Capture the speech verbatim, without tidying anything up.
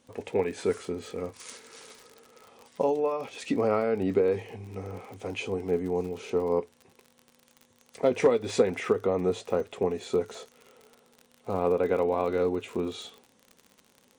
couple twenty-sixes. So I'll uh, just keep my eye on eBay, and uh, eventually maybe one will show up. I tried the same trick on this Type twenty-six uh, that I got a while ago, which was